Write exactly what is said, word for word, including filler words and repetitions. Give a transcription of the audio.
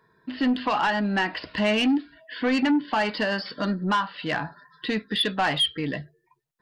sind vor allem Max Payne, Freedom Fighters und Mafia typische Beispiele.